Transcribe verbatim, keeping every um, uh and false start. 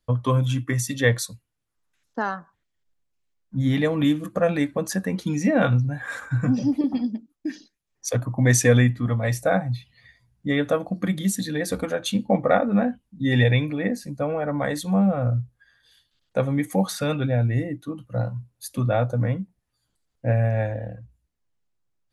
autor de Percy Jackson. Tá. E ele é um livro para ler quando você tem quinze anos, né? Só que eu comecei a leitura mais tarde. E aí eu tava com preguiça de ler, só que eu já tinha comprado, né? E ele era em inglês, então era mais uma. Tava me forçando ali a ler e tudo, para estudar também.